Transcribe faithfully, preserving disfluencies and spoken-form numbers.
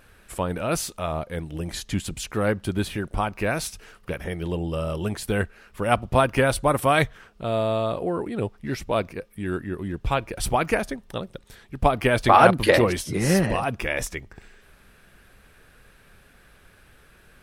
find us uh, and links to subscribe to this here podcast. We've got handy little uh, links there for Apple Podcasts, Spotify, uh, or you know your spod your your your podcast podcasting. I like that. Your podcasting Podcast, app of choice. Yeah. Podcasting.